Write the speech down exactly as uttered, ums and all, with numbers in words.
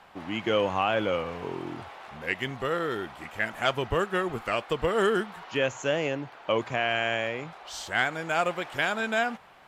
We go high-low. Megan Berg. You can't have a burger without the Berg. Just saying. Okay. Shannon out of a cannon and...